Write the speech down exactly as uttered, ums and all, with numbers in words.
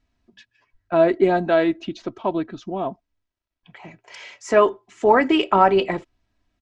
uh, and I teach the public as well. Okay. So for the audience,